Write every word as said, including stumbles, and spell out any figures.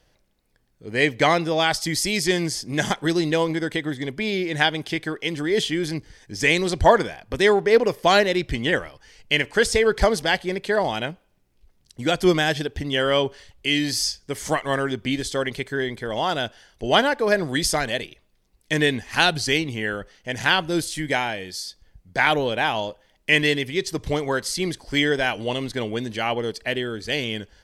They've gone to the last two seasons not really knowing who their kicker is going to be and having kicker injury issues, and Zane was a part of that. But they were able to find Eddie Piñeiro. And if Chris Tabor comes back into Carolina, you have to imagine that Piñeiro is the front runner to be the starting kicker in Carolina. But why not go ahead and re-sign Eddie and then have Zane here and have those two guys battle it out? And then if you get to the point where it seems clear that one of them is going to win the job, whether it's Eddie or Zane,